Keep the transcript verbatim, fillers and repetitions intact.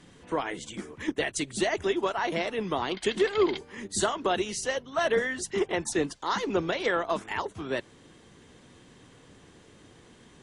surprised you. That's exactly what I had in mind to do. Somebody said letters, and since I'm the mayor of Alphabet